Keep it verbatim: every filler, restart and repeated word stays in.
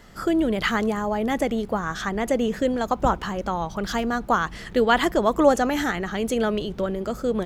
ขึ้นอยู่เนี่ยทานยาไว้น่าจะดีกว่าค่ะน่าจะดีขึ้นแล้วก็ปลอดภัยต่อคนไข้มากกว่าหรือว่าถ้าเกิดว่ากลัวจะไม่หายนะคะจริงๆเรามีอีกตัวนึงก็คือเหมือน